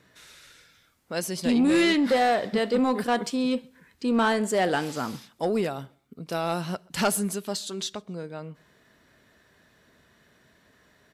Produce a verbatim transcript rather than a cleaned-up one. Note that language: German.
Weiß ich, die Mühlen der, der Demokratie, die malen sehr langsam. Oh ja, und da, da sind sie fast schon stocken gegangen.